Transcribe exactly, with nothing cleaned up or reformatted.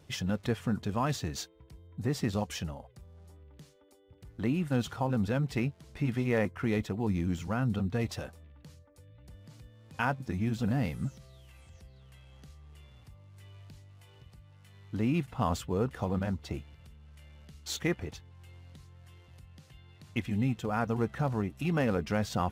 at different devices. This is optional. Leave those columns empty. P V A Creator will use random data. Add the username. Leave password column empty. Skip it. If you need to add the recovery email address after